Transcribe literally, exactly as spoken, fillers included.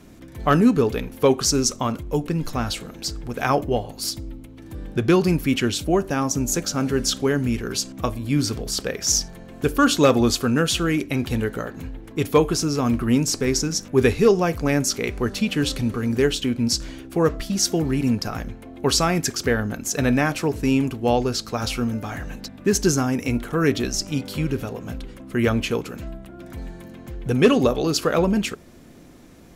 Our new building focuses on open classrooms without walls. The building features four thousand six hundred square meters of usable space. The first level is for nursery and kindergarten. It focuses on green spaces with a hill-like landscape where teachers can bring their students for a peaceful reading time or science experiments in a natural-themed wall-less classroom environment. This design encourages E Q development for young children. The middle level is for elementary.